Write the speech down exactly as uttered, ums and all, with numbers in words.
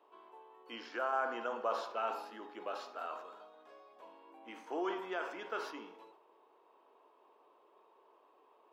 E já me não bastasse o que bastava, e foi-me a vida assim.